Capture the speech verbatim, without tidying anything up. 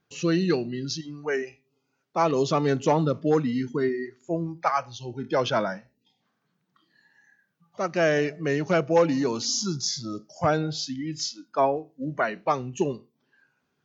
所以有名是因为大楼上面装的玻璃会风大的时候会掉下来，大概每一块玻璃有四尺宽十一尺高五百磅重，